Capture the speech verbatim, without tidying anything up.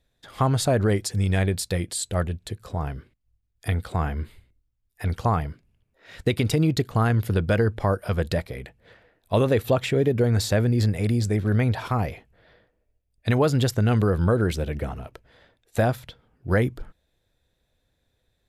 homicide rates in the United States started to climb and climb and climb. They continued to climb for the better part of a decade. Although they fluctuated during the seventies and eighties, they've remained high. And it wasn't just the number of murders that had gone up. Theft, rape,